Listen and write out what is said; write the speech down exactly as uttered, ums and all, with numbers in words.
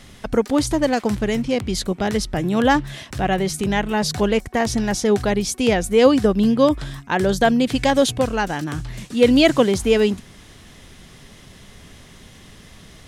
La propuesta de la Conferencia Episcopal Española para destinar las colectas en las Eucaristías de hoy domingo a los damnificados por la Dana y el miércoles día veinte